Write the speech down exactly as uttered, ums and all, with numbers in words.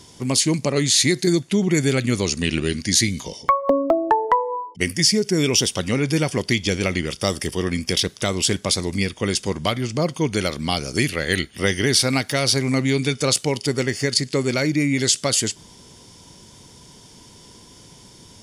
Información para hoy siete de octubre del año dos mil veinticinco. veintisiete de los españoles de la Flotilla de la Libertad que fueron interceptados el pasado miércoles por varios barcos de la Armada de Israel regresan a casa en un avión del transporte del Ejército del Aire y el Espacio